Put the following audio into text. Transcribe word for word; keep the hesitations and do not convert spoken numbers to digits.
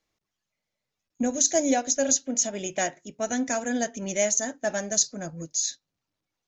No busquen llocs de responsabilitat i poden caure en la timidesa davant desconeguts.